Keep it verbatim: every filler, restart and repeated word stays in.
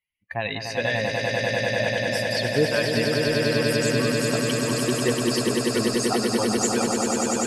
Cara, isso é isso é verdade.